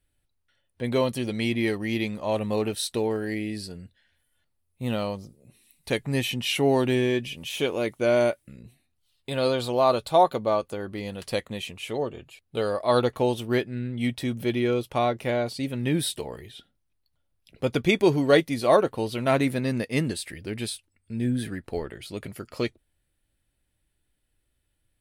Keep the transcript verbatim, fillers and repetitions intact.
been going through the media, reading automotive stories and, you know, technician shortage and shit like that. And, you know, there's a lot of talk about there being a technician shortage. There are articles written, YouTube videos, podcasts, even news stories. But the people who write these articles are not even in the industry. They're just news reporters looking for click.